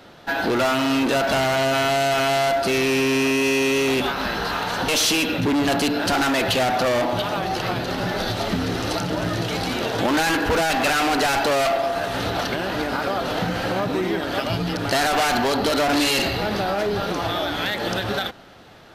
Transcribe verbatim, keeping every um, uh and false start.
কুলং যতাতি দেশিক পুণ্যতীর্থ নামে খ্যাত উনানপুরা গ্রামজাত তেরোবাদ বৌদ্ধ ধর্মের